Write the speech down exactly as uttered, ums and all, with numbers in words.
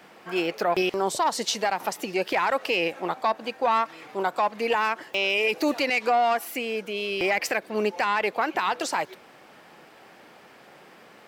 dietro. E non so se ci darà fastidio, è chiaro che una Coop di qua, una Coop di là e tutti i negozi di extracomunitari e quant'altro, sai,